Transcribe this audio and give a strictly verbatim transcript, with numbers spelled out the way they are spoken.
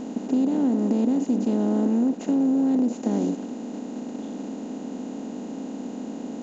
tira banderas y llevaba mucho humo al estadio.